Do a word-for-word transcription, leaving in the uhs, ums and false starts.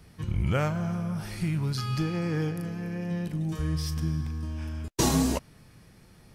Now he was dead, wasted.